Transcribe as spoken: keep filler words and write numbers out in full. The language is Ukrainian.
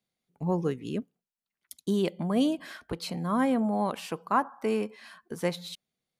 голові, і ми починаємо шукати, за